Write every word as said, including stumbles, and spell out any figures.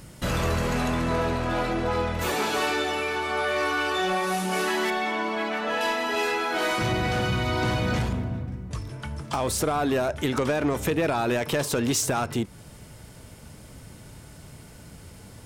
Australia, il governo federale ha chiesto agli stati